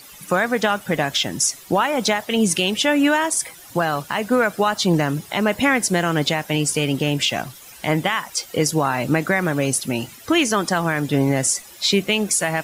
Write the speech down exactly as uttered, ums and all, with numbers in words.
Forever Dog Productions. Why a Japanese game show, you ask? Well, I grew up watching them, and my parents met on a Japanese dating game show. And that is why my grandma raised me. Please don't tell her I'm doing this. She thinks I have